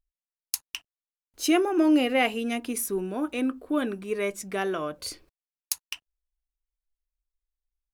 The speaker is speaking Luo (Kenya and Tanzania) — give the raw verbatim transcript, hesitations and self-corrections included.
Chiemo mong'ere ahinya Kisumo en kuon gi rech galot.